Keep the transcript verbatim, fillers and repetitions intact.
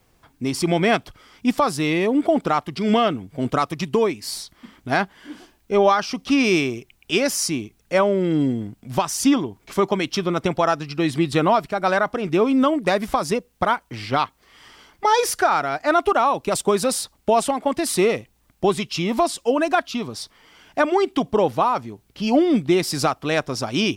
nesse momento e fazer um contrato de um ano, um contrato de dois, né? Eu acho que esse é um vacilo que foi cometido na temporada de dois mil e dezenove que a galera aprendeu e não deve fazer pra já. Mas, cara, é natural que as coisas possam acontecer, positivas ou negativas. É muito provável que um desses atletas aí